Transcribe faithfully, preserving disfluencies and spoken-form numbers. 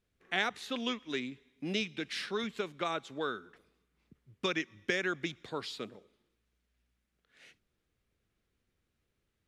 absolutely need the truth of God's word, but it better be personal.